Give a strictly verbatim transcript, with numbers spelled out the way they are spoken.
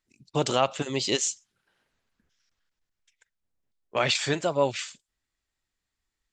Quadrat für mich ist. Boah, ich finde aber auch